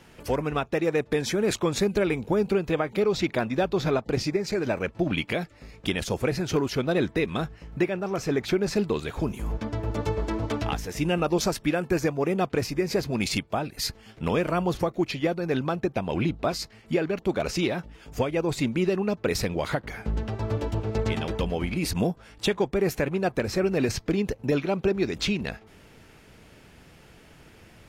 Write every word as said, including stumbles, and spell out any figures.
Foro en materia de pensiones concentra el encuentro entre banqueros y candidatos a la presidencia de la República, quienes ofrecen solucionar el tema de ganar las elecciones el dos de junio. Asesinan a dos aspirantes de Morena a presidencias municipales. Noé Ramos fue acuchillado en el Mante, Tamaulipas, y Alberto García fue hallado sin vida en una presa en Oaxaca. En automovilismo, Checo Pérez termina tercero en el sprint del Gran Premio de China.